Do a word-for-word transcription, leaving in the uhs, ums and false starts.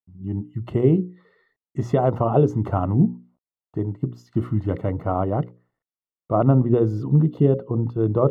U K ist ja einfach alles ein Kanu. Den gibt es gefühlt ja kein Kajak. Bei anderen wieder ist es umgekehrt und in Deutschland